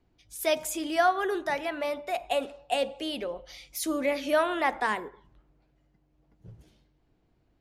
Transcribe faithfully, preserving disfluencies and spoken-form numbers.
Se exilió voluntariamente en Epiro, su región natal.